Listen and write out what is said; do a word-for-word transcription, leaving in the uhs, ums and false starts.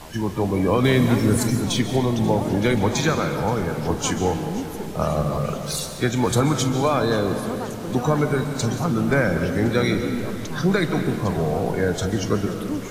그리고 또 뭐 연예인들 중에서 특히 지코는 뭐 굉장히 멋지잖아요. 예, 멋지고. 아, 지금 뭐 젊은 친구가, 예, 녹화하면서 자주 봤는데 굉장히 상당히 똑똑하고, 예, 자기 주관대로